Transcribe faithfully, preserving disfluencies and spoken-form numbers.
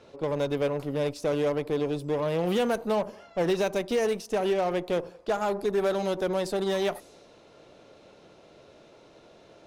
Encore on a des ballons qui viennent à l'extérieur avec euh, les Russes Borin. Et on vient maintenant euh, les attaquer à l'extérieur avec euh, Karaoke des ballons notamment et Solinaire.